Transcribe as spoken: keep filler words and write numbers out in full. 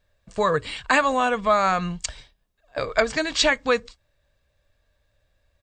forward. I have a lot of, um, I was going to check with